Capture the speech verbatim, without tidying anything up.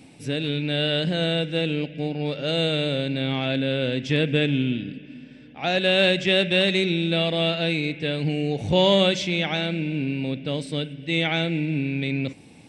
أنزلنا هذا القرآن على جبل على جبل لرأيته خاشعا متصدعا من